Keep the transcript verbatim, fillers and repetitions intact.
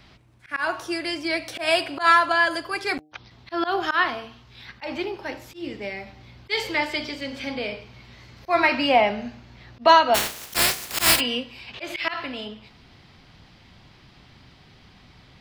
How cute is your cake, Baba? Look what you're... Hello, hi. I didn't quite see you there. This message is intended for my B M. Baba, party is happening.